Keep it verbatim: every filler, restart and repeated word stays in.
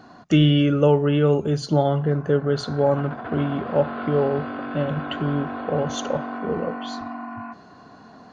The loreal is long and there is one preocular and two postoculars.